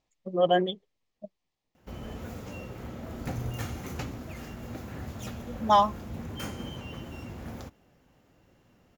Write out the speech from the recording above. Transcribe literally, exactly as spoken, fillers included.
oder nicht? Na,